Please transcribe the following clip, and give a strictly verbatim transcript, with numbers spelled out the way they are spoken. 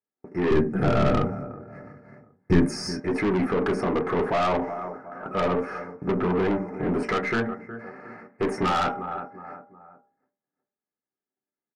it uh, it's it's really focused on the profile of the building and the structure. It's not